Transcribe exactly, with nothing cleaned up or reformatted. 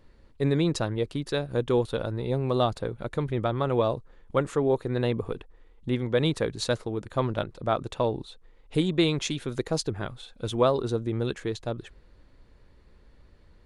In the meantime, Yaquita, her daughter, and the young mulatto, accompanied by Manuel, went for a walk in the neighborhood, leaving Benito to settle with the commandant about the tolls, he being chief of the custom house, as well as of the military establishment.